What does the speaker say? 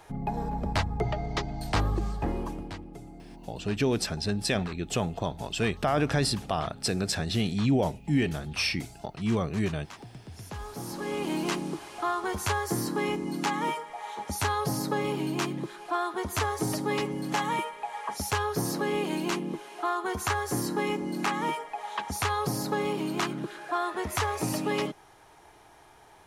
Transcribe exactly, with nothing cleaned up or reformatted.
所以就会产生这样的一个状况，所以大家就开始把整个产线移往越南去，移往越南。